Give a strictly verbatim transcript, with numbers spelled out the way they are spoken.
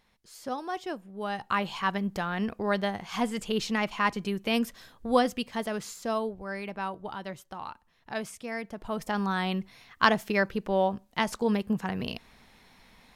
So much of what I haven't done or the hesitation I've had to do things was because I was so worried about what others thought. I was scared to post online out of fear of people at school making fun of me.